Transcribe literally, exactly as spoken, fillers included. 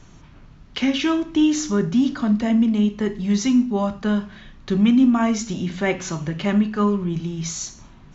Casualties were decontaminated using water to minimise the effects of the chemical release.